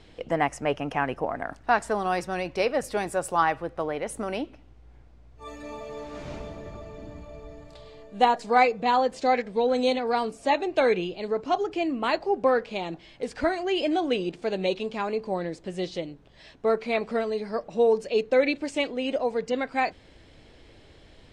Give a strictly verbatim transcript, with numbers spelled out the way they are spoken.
the next Macon County coroner. Fox Illinois' Monique Davis joins us live with the latest. Monique. That's right. Ballots started rolling in around seven thirty, and Republican Michael Burkham is currently in the lead for the Macon County coroner's position. Burkham currently holds a thirty percent lead over Democrat